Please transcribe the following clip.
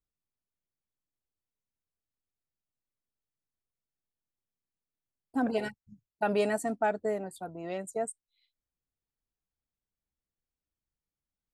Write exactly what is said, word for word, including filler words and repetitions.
También, también hacen parte de nuestras vivencias.